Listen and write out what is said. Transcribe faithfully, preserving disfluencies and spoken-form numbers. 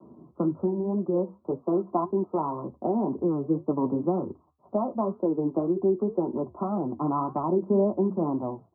From premium gifts to show-stopping flowers and irresistible desserts, start by saving thirty-three percent with Prime on our body care and candles.